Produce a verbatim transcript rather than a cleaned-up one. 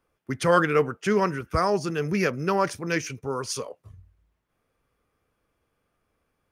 We targeted over two hundred thousand, and we have no explanation for ourselves.